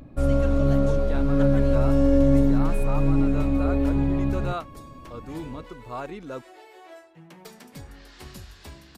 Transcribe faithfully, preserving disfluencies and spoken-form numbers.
ಅದು ಮತ್ ಭಾರಿ ಲಗ್